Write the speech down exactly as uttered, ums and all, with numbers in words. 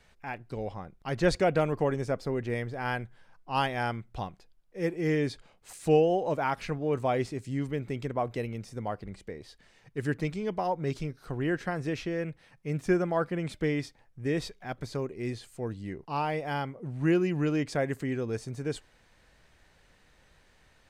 at Go Hunt. I just got done recording this episode with James and I am pumped. It is full of actionable advice if you've been thinking about getting into the marketing space. If you're thinking about making a career transition into the marketing space, this episode is for you. I am really, really excited for you to listen to this.